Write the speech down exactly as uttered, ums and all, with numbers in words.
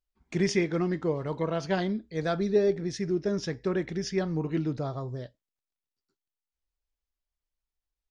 Krisi ekonomiko orokorraz gain, hedabideek bizi duten sektore krisian murgilduta gaude.